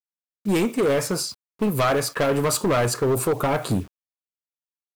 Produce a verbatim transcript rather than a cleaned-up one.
E entre essas, tem várias cardiovasculares que eu vou focar aqui.